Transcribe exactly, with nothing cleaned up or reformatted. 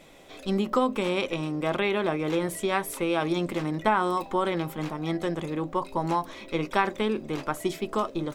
Indicó que en Guerrero la violencia se había incrementado por el enfrentamiento entre grupos como el Cártel del Pacífico y los